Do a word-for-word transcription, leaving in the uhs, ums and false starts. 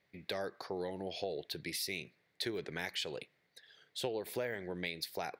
dark coronal hole to be seen, two of them actually. Solar flaring remains flat